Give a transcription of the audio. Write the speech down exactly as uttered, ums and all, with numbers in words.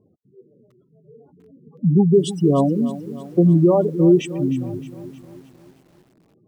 Do bastião, o melhor é o espinho.